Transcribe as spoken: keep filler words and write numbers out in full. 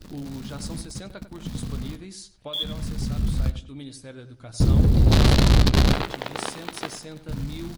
O, já são sessenta cursos disponíveis, poderão acessar o site do Ministério da Educação, de cento e sessenta mil